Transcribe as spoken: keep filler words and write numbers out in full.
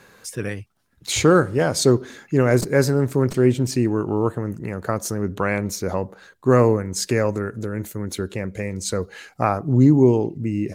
today? Sure. Yeah. So, you know, as, as an influencer agency, we're, we're working with, you know, constantly with brands to help grow and scale their, their influencer campaigns. So uh, we will be